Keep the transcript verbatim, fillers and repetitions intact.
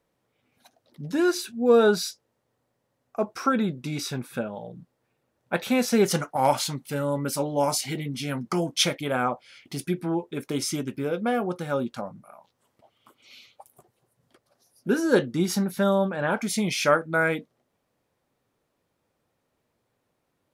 this was a pretty decent film. I can't say it's an awesome film. It's a lost hidden gem. Go check it out. Because people, if they see it, they'd be like, man, what the hell are you talking about? This is a decent film, and after seeing Shark Night,